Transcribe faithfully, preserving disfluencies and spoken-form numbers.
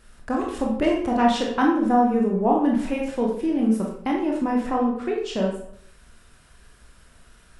God forbid that I should undervalue the warm and faithful feelings of any of my fellow creatures.